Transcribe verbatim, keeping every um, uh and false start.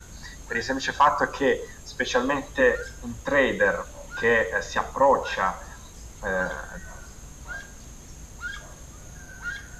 per il semplice fatto che specialmente un trader che eh, si approccia eh,